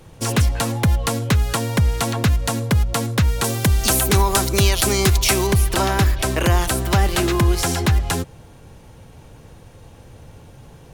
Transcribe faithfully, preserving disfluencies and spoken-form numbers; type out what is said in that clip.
И снова в нежных чувствах растворюсь.